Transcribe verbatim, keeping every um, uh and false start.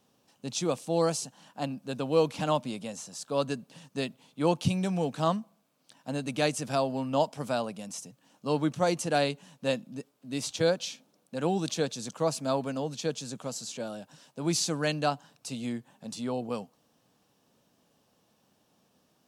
that you are for us and that the world cannot be against us. God, that, that your kingdom will come and that the gates of hell will not prevail against it. Lord, we pray today that th- this church, that all the churches across Melbourne, all the churches across Australia, that we surrender to you and to your will.